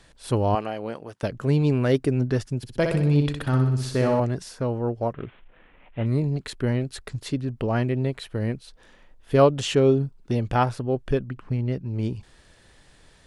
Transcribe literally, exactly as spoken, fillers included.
So on I went with that gleaming lake in the distance beckoning me to come and sail on its silver waters. And inexperience, conceited, blind inexperience, failed to show the impassable pit between it and me.